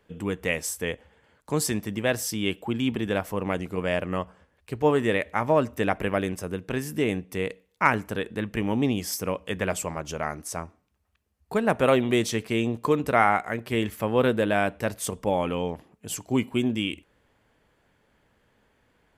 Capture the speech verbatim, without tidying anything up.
due teste, consente diversi equilibri della forma di governo, che può vedere a volte la prevalenza del presidente, altre del primo ministro e della sua maggioranza. Quella però invece che incontra anche il favore del terzo polo, e su cui quindi